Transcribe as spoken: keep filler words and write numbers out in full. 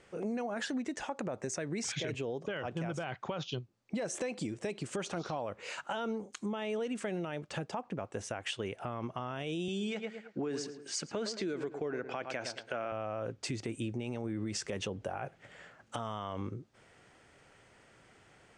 You know, actually, we did talk about this. I rescheduled there a podcast. In the back. Question. Yes, thank you. Thank you. First time caller. Um, my lady friend and I had talked about this, actually. Um, I was supposed to have recorded a podcast uh, Tuesday evening, and we rescheduled that. Um,